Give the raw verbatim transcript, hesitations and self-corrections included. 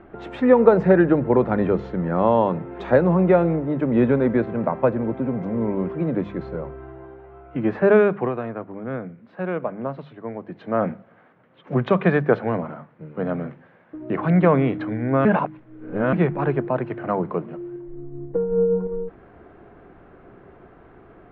십칠 년간 새를 좀 보러 다니셨으면 자연 환경이 좀 예전에 비해서 좀 나빠지는 것도 좀 눈으로 확인이 되시겠어요? 이게 새를 보러 다니다 보면은 새를 만나서 즐거운 것도 있지만 울적해질 때가 정말 많아요. 음. 왜냐하면 이 환경이 정말 빠르게 빠르게 빠르게 변하고 있거든요.